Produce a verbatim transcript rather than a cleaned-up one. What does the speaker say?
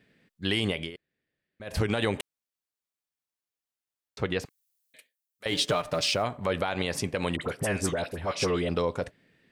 lényegét, mert hogy nagyon hogy ezt be is tartassa, vagy bármilyen szinten mondjuk a cenzúrát, vagy hasonló ilyen dolgokat